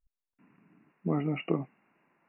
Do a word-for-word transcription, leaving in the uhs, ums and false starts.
Можно что?